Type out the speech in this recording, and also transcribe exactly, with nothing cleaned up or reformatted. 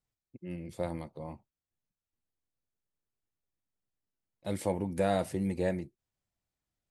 امم فاهمك اه. الف مبروك ده فيلم جامد.